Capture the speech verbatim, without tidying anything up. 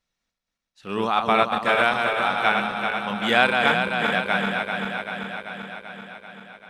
Seluruh aparat negara akan membiarkan tindakan